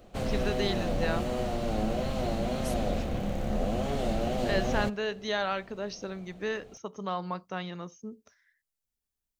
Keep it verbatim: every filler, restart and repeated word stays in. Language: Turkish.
Fikirde değiliz ya. Ee, sen de diğer arkadaşlarım gibi satın almaktan yanasın.